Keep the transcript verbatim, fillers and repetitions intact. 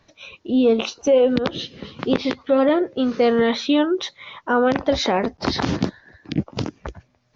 I els temes i s'exploren interrelacions amb altres arts.